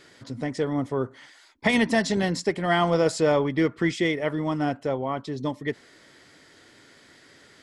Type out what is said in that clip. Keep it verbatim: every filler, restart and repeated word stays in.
And thanks everyone for paying attention and sticking around with us. Uh, we do appreciate everyone that uh, watches. Don't forget